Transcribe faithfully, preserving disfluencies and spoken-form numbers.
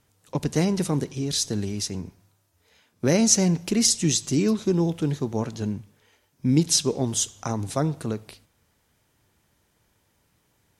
op het einde van de eerste lezing. Wij zijn Christus deelgenoten geworden, mits we ons aanvankelijk